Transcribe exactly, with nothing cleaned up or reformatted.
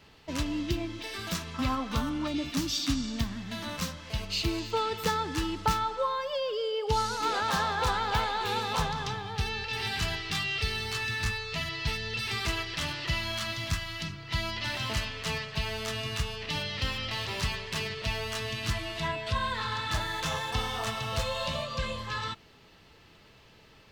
要稳稳的不醒来，是否早已把我遗忘？